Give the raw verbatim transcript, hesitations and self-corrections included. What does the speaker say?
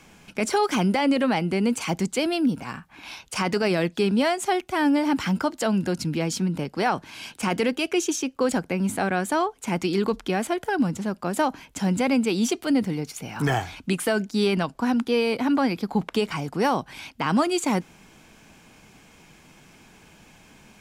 그러니까 초간단으로 만드는 자두잼입니다. 자두가 열 개면 설탕을 한 반 컵 정도 준비하시면 되고요. 자두를 깨끗이 씻고 적당히 썰어서 자두 일곱 개와 설탕을 먼저 섞어서 전자레인지에 이십 분을 돌려주세요. 네. 믹서기에 넣고 함께 한번 이렇게 곱게 갈고요. 나머지 자두